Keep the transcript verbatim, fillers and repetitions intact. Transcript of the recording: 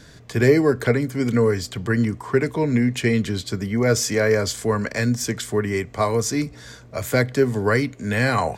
Today, we're cutting through the noise to bring you critical new changes to the U S C I S Form N six forty-eight policy, effective right now.